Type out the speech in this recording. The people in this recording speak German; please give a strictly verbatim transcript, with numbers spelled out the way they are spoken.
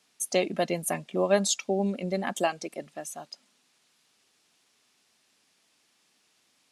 der über den Sankt-Lorenz-Strom in den Atlantik entwässert.